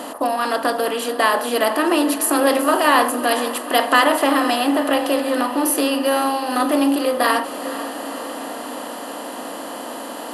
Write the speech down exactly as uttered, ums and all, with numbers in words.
com anotadores de dados diretamente, que são os advogados. Então a gente prepara a ferramenta para que eles não consigam, não tenham que lidar